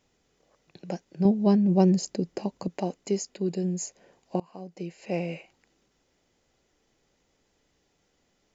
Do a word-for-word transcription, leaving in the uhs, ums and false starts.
but no one wants to talk about these students or how they fare